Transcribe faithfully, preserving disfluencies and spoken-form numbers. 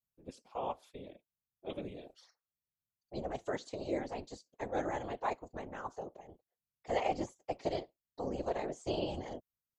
this path for you over the years? You know, my first two years, I just, I rode around on my bike with my mouth open because I just, I couldn't believe what I was seeing. And